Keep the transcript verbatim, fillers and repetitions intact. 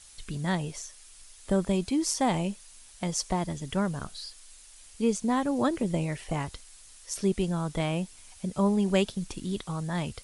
to be nice, though they do say, as fat as a dormouse. It is not a wonder they are fat, sleeping all day and only waking to eat all night.